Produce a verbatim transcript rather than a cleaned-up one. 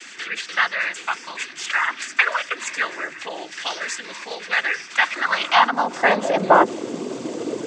With feathers, buckles, and straps, and weapons still wear full colors in the cold weather. Definitely animal friends in love.